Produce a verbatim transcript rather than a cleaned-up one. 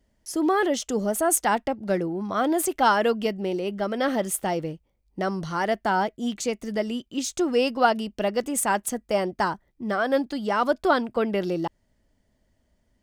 ಸುಮಾರಷ್ಟು ಹೊಸ ಸ್ಟಾರ್ಟಪ್‌ಗಳು ಮಾನಸಿಕ ಆರೋಗ್ಯದ್ ಮೇಲೆ ಗಮನ ಹರಿಸ್ತಾ ಇವೆ! ನಮ್ ಭಾರತ ಈ ಕ್ಷೇತ್ರದಲ್ಲಿ ಇಷ್ಟು ವೇಗ್ವಾಗಿ ಪ್ರಗತಿ ಸಾಧ್ಸತ್ತೆ ಅಂತ ನಾನಂತೂ ಯಾವತ್ತೂ ಅನ್ಕೊಂಡಿರ್ಲಿಲ್ಲ.